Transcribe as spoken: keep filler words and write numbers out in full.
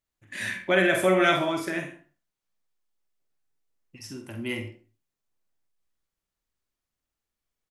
¿Cuál es la fórmula famosa? Eso también.